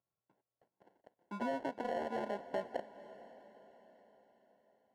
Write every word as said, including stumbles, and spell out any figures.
Gracias por darle respuesta.